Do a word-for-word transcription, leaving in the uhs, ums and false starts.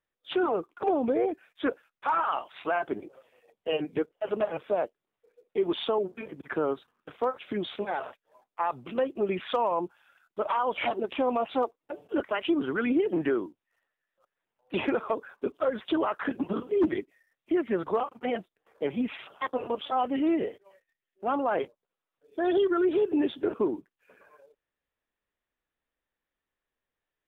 Sure, come on, man. Sure. Pow, slapping him. And the, as a matter of fact, it was so weird because the first few slaps, I blatantly saw him, but I was having to tell myself, it looked like he was really hitting dude. You know, the first two, I couldn't believe it. Here's this grown man, and he's slapping him upside the head. And I'm like, man, he really hitting this dude.